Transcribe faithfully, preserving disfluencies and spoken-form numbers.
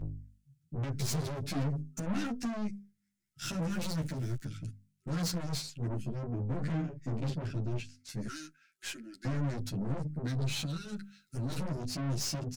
בטיסות אותי, אמרתי, חבל שזה קרה ככה. ואז אז למחרת בבוקר הגיש מחדש תביעה שמודיע לעיתונות, בין השאר אנחנו רוצים לעשות